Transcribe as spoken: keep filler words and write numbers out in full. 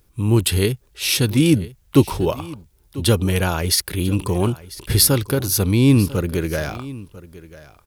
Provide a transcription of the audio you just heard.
مجھے شدید دکھ ہوا جب میرا آئس کریم کون پھسل کر زمین پر گر گیا۔